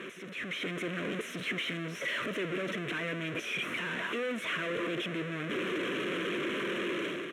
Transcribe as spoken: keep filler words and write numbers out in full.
institutions and how institutions, what their built environment uh, is, how they can be more